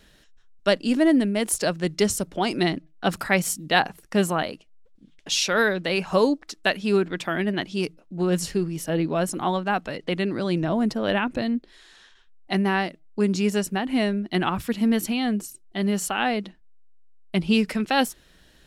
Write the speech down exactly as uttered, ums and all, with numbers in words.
But even in the midst of the disappointment of Christ's death, because like, sure, they hoped that he would return and that he was who he said he was and all of that, but they didn't really know until it happened. And that when Jesus met him and offered him his hands and his side, and he confessed,